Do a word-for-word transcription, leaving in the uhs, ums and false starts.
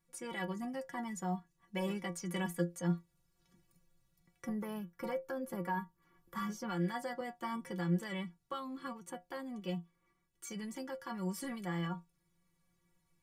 라고 생각하면서 매일같이 들었었죠. 근데 그랬던 제가 다시 만나자고 했던 그 남자를 뻥 하고 찾다는 게 지금 생각하면 웃음이 나요.